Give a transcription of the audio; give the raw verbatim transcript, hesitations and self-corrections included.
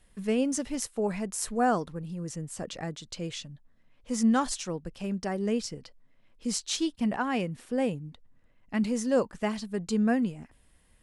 Veins of his forehead swelled when he was in such agitation. His nostril became dilated, his cheek and eye inflamed, and his look that of a demoniac.